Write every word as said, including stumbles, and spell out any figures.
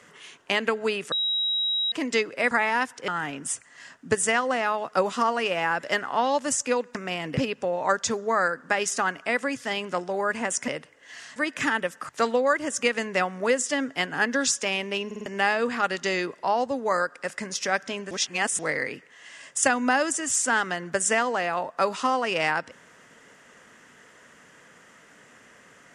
and a weaver. They can do every craft and lines. Bezalel, Oholiab, and all the skilled commanded people are to work based on everything the Lord has commanded. Every kind of the Lord has given them wisdom and understanding to know how to do all the work of constructing the sanctuary. So Moses summoned Bezalel, Oholiab,